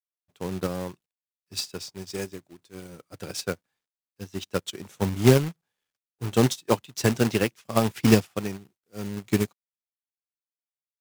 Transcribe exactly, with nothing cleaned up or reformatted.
Und da ist das eine sehr, sehr gute Adresse, äh, sich da zu informieren. Und sonst auch die Zentren direkt fragen. Viele von den ähm, Gynäkologen